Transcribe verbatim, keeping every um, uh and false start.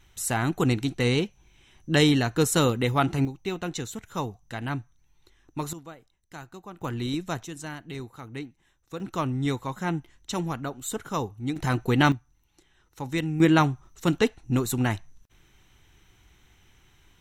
sáng của nền kinh tế. Đây là cơ sở để hoàn thành mục tiêu tăng trưởng xuất khẩu cả năm. Mặc dù vậy, cả cơ quan quản lý và chuyên gia đều khẳng định vẫn còn nhiều khó khăn trong hoạt động xuất khẩu những tháng cuối năm. Phóng viên Nguyên Long phân tích nội dung này.